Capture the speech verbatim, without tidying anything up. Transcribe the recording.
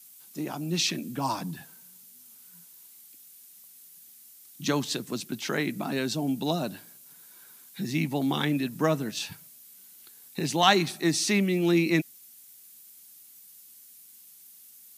the omniscient God. Joseph was betrayed by his own blood, his evil-minded brothers. His life is seemingly in